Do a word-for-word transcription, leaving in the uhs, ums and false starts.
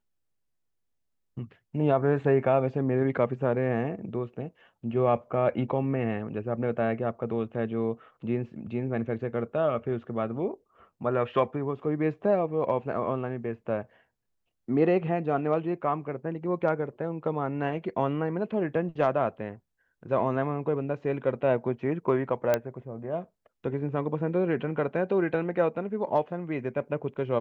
हम्म, नहीं आपने सही कहा। वैसे मेरे भी काफ़ी सारे हैं दोस्त हैं जो आपका ई कॉम में हैं। जैसे आपने बताया कि आपका दोस्त है जो जीन्स जीन्स मैन्युफैक्चर करता है और फिर उसके बाद वो मतलब शॉप पे वो उसको भी बेचता है और वो ऑफलाइन ऑनलाइन भी बेचता है। मेरे एक हैं जानने वाले जो ये काम करते हैं, लेकिन वो क्या करते हैं, उनका मानना है कि ऑनलाइन में ना थोड़ा रिटर्न ज़्यादा आते हैं। जैसे ऑनलाइन में कोई बंदा सेल करता है कुछ चीज़, कोई भी कपड़ा ऐसे कुछ हो गया, तो किसी इंसान को पसंद है तो रिटर्न करता है, तो रिटर्न में क्या होता है ना, फिर वो ऑफलाइन भेज देता है अपना खुद का